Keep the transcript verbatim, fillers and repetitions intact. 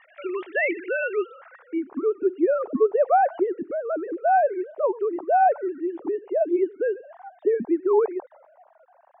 Não sei, claro, e fruto de amplo debate entre parlamentares, autoridades e especialistas, servidores,